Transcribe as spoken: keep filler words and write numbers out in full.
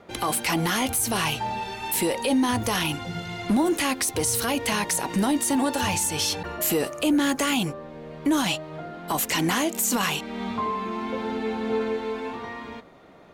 auf Kanal zwei. Für immer dein. Montags bis freitags ab neunzehn Uhr dreißig. Für immer dein. Neu auf Kanal zwei.